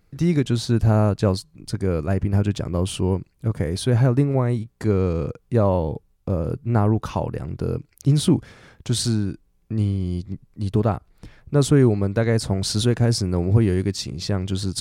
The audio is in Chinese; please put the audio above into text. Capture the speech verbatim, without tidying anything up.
第一个就是他叫这个来宾，他就讲到说 ，OK， 所以还有另外一个要呃纳入考量的因素，就是你你多大。那所以我们大概从十岁开始呢，我们会有一个倾向，就是